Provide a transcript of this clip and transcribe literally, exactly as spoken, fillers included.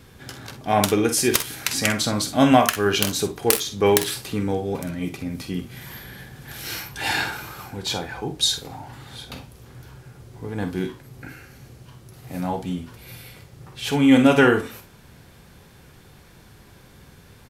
Um, but let's see if Samsung's unlocked version supports both T-Mobile and A T and T, which I hope so. So we're gonna boot, and I'll be showing you another